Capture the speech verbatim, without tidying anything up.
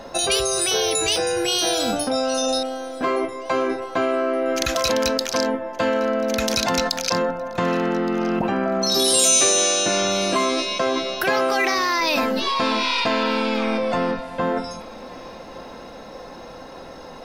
Pick me, pick me.